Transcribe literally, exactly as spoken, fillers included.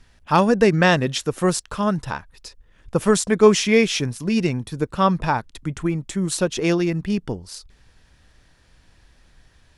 How had they managed the first contact, the first negotiations leading to the compact between two such alien peoples?